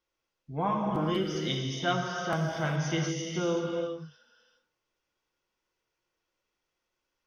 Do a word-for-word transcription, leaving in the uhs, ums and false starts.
Wang lives in South San Francisco.